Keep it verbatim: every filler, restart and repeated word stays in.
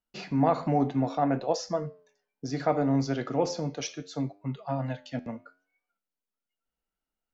Mahmoud Mohammed Osman. Sie haben unsere große Unterstützung und Anerkennung.